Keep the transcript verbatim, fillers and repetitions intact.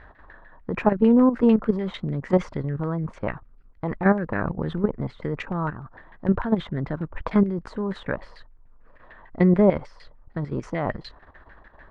The Tribunal of the Inquisition existed in Valencia, and Erriga was witness to the trial and punishment of a pretended sorceress. And this, as he says,